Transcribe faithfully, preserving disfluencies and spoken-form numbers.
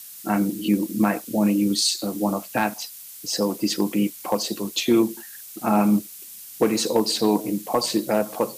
um, you might want to use uh, one of that. So this will be possible too. Um, what is also impossible, uh, po